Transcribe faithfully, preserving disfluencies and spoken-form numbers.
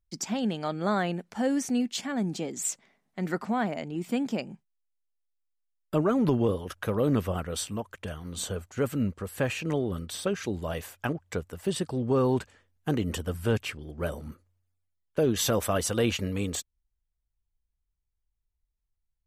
detaining online pose new challenges and require new thinking. Around the world, coronavirus lockdowns have driven professional and social life out of the physical world and into the virtual realm. Though self-isolation means